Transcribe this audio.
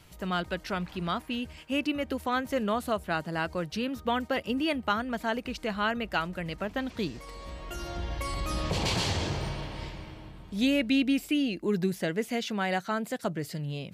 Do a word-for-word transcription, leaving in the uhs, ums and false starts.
इस्तेमाल पर ट्रंप की माफी, हेटी में तूफान से नौ सौ अफराद हलाक और जेम्स बॉन्ड पर इंडियन पान मसाले के इश्तिहार में काम करने पर तनकीद। ये बीबीसी उर्दू सर्विस है। शुमाइला खान से खबरें सुनिए।